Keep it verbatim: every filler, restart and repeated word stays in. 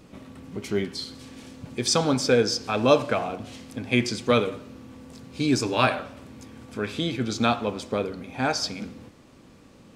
which reads, "If someone says, 'I love God,' and hates his brother, he is a liar. For he who does not love his brother whom he has seen